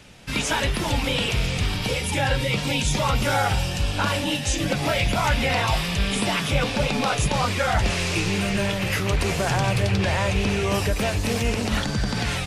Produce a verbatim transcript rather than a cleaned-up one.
You try to fool me, it's gonna make me stronger. I need you to break hard now, cause I can't wait much longer. 意味のない言葉で何を語って